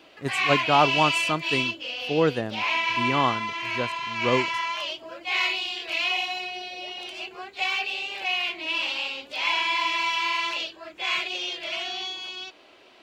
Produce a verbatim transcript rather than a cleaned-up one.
It's like God wants something for them beyond just rote.